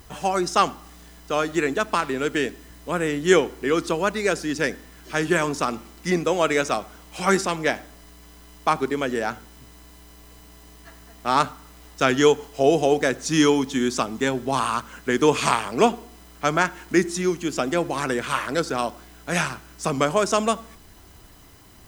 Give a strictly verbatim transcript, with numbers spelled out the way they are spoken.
開心。在二零一八年裏邊，我哋要嚟到做一啲嘅事情，係讓神見到我哋嘅時候開心嘅，包括啲乜嘢啊？啊，就係要好好嘅照住神嘅話嚟到行咯，係咪啊？你照住神嘅話嚟行嘅時候，哎呀，神咪開心咯。